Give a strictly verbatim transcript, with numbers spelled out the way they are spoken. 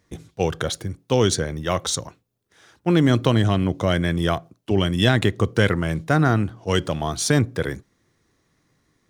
podcastin toiseen jaksoon. Mun nimi on Toni Hannukainen ja tulen jääkiekkotermein tänään hoitamaan sentterin.